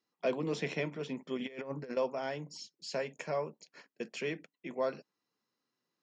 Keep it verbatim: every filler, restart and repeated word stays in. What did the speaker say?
Algunos ejemplos incluyeron The Love Ain't Psychout, The Trip y Wall